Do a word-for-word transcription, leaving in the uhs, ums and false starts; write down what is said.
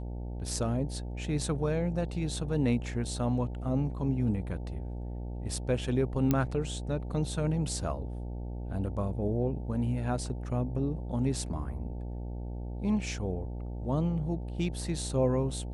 Besides, she is aware that he is of a nature somewhat uncommunicative, especially upon matters that concern himself, and above all when he has a trouble on his mind. In short, one who keeps his sorrows